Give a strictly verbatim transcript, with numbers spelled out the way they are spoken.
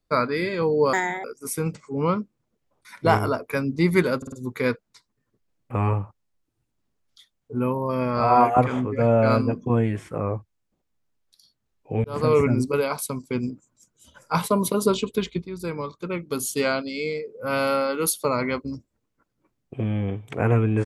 عليه هو آه. ذا سنت اوف وومن. لا مم. لا، كان ديفل ادفوكات، اه اللي هو اه عارفه كان ده. بيحكي ده عن، كويس اه. ده يعتبر ومسلسل. بالنسبة لي أحسن فيلم. أحسن مسلسل شفتش كتير زي ما قلت لك، بس يعني إيه، آه لوسيفر عجبني. مم. انا بالنسبه